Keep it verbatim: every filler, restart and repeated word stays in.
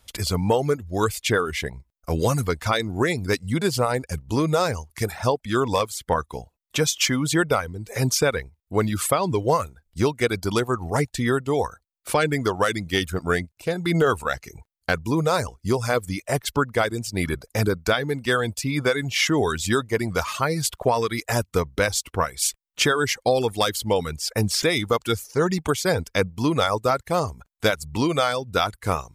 is a moment worth cherishing. A one-of-a-kind ring that you design at Blue Nile can help your love sparkle. Just choose your diamond and setting. When you found the one, you'll get it delivered right to your door. Finding the right engagement ring can be nerve-wracking. At Blue Nile, you'll have the expert guidance needed and a diamond guarantee that ensures you're getting the highest quality at the best price. Cherish all of life's moments and save up to thirty percent at Blue Nile dot com. That's Blue Nile dot com.